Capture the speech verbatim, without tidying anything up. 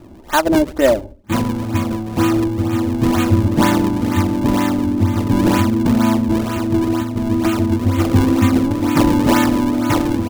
Have a nice day.